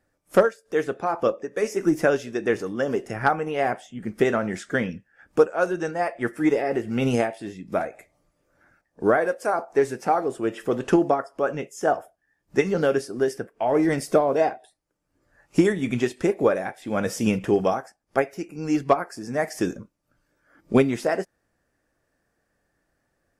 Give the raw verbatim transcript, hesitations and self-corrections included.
First, there's a pop-up that basically tells you that there's a limit to how many apps you can fit on your screen. But other than that, you're free to add as many apps as you'd like. Right up top, there's a toggle switch for the toolbox button itself. Then you'll notice a list of all your installed apps. Here you can just pick what apps you want to see in Toolbox by ticking these boxes next to them. When you're satisfied,